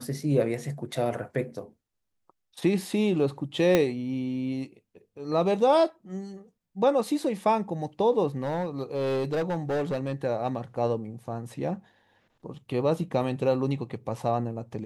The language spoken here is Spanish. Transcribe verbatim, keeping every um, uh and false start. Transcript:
sé si habías escuchado al respecto. Sí, sí, lo escuché y la verdad, mm, bueno, sí soy fan como todos, ¿no? L- eh, Dragon Ball realmente ha, ha marcado mi infancia porque básicamente era lo único que pasaban en la